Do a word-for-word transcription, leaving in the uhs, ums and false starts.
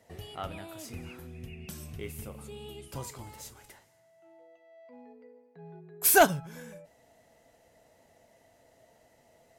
危なっかしいな。いっそ閉じ込めてしまいたい。くそっ